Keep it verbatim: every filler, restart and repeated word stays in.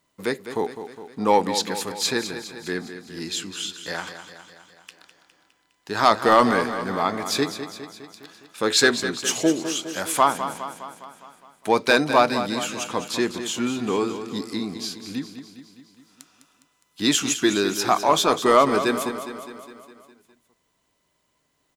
vægt på, når vi skal fortælle, hvem Jesus er. Det har at gøre med, med mange ting. For eksempel troserfaring. Hvordan var det, Jesus kom til at betyde noget i ens liv? Jesus-billedet har også at gøre med den